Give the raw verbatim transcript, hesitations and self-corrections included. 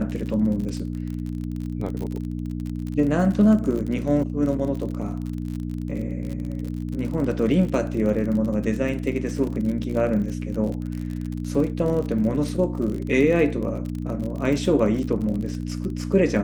なってると思うんです。なるほど。でなんとなく日本風のものとか、えー、日本だとリンパって言われるものがデザイン的ですごく人気があるんですけど、そういったものってものすごく エーアイ とはあの相性がいいと思うんです。つく作れちゃ